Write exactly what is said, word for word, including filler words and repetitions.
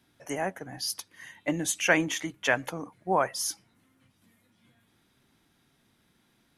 said the alchemist, in a strangely gentle voice.